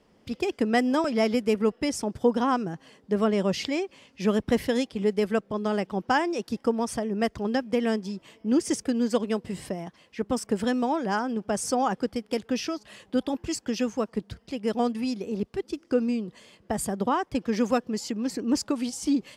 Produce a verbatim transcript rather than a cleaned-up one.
expliqué que maintenant, il allait développer son programme devant les Rochelais. J'aurais préféré qu'il le développe pendant la campagne et qu'il commence à le mettre en œuvre dès lundi. Nous, c'est ce que nous aurions pu faire. Je pense que vraiment, là, nous passons à côté de quelque chose, d'autant plus que je vois que toutes les grandes villes et les petites communes passent à droite et que je vois que M. Moscovici